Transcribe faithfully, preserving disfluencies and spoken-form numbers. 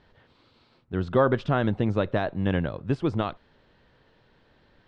There was garbage time and things like that. No, no, no. This was not.